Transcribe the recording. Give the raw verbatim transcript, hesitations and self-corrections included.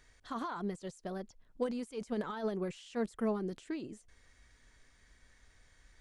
Haha, Mister Spilett, what do you say to an island where shirts grow on the trees?